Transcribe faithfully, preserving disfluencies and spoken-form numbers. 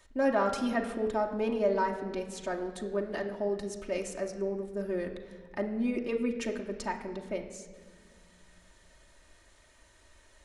No doubt he had fought out many a life and death struggle to win and hold his place as lord of the herd, and knew every trick of attack and defence.